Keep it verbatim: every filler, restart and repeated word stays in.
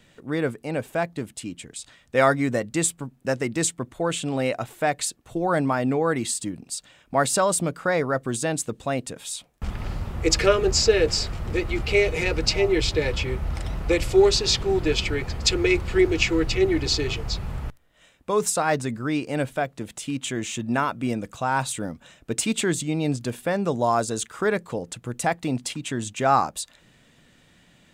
rid of ineffective teachers. They argue that, dispro- that they disproportionately affects poor and minority students. Marcellus McCrae represents the plaintiffs. It's common sense that you can't have a tenure statute that forces school districts to make premature tenure decisions. Both sides agree ineffective teachers should not be in the classroom, but teachers' unions defend the laws as critical to protecting teachers' jobs.